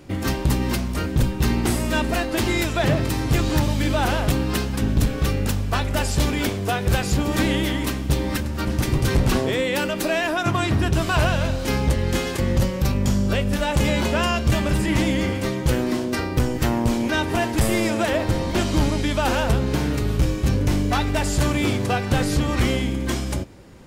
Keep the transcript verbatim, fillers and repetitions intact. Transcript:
Напред диве, югур ми va, Bagda suri, Bagda suri, e ana prehar moite dama, leite da rieta do mrzi. Napred divе, югур ми va, Bagda suri, Bagda suri.